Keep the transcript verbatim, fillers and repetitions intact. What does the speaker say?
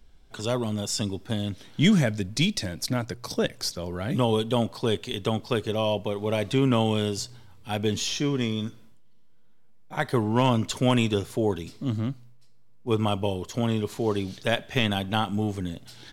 Because I run that single pin. You have the detents, not the clicks, though, right? No, it don't click. It don't click at all. But what I do know is I've been shooting. I could run twenty to forty mm-hmm. with my bow, twenty to forty. That pin, I'm not moving it.